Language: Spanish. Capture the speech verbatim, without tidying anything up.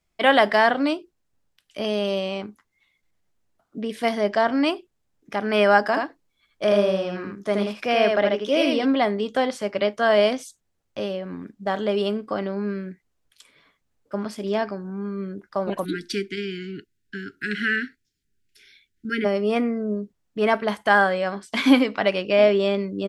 Pero la carne, eh, bifes de carne, carne de vaca. eh, tenés que, para que quede bien blandito, el secreto es eh, darle bien con un, ¿cómo sería? Con un, como con ¿Así? machete. eh, Ajá. Bueno, bien, bien aplastado, digamos, para que quede bien, bien